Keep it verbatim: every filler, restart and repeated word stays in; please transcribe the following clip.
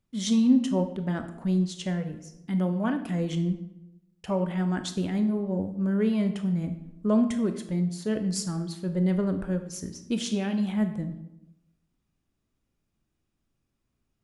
Jean talked about the Queen's charities, and on one occasion told how much the amiable Marie Antoinette longed to expend certain sums for benevolent purposes, if she only had them.